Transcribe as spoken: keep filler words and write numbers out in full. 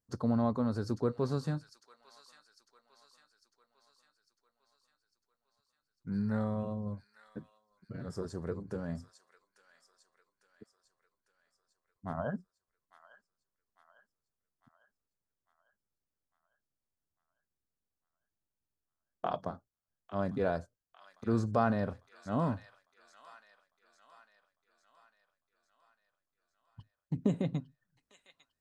¿Cómo no va a conocer su cuerpo, socio? No. Bueno, socio, pregúnteme. A ver. Papa. No, mentiras. Bruce Banner. No.